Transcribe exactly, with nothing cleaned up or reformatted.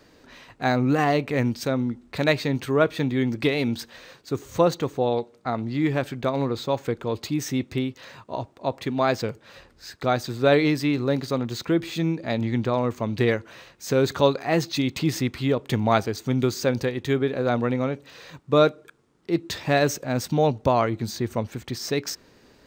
and lag and some connection interruption during the games. So first of all, um, you have to download a software called T C P Op Optimizer. So guys, it's very easy. Link is on the description and you can download from there. So it's called S G T C P Optimizer. It's Windows seven thirty-two bit as I'm running on it, but it has a small bar you can see from fifty-six.